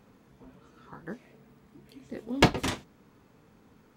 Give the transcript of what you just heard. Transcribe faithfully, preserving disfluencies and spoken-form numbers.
Harder. That one.